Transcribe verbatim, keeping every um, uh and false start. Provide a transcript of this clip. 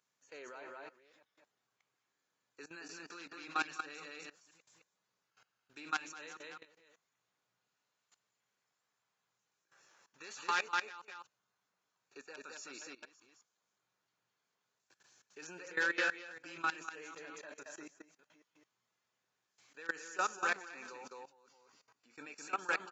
A, right? Right? Isn't it simply B minus A? B minus A? This height is f of c. Isn't the area B minus A f of c? There is some rectangle. You can make some rectangle